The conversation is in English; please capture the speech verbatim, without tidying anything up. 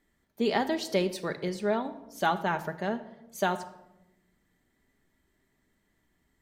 The other states were Israel, South Africa, South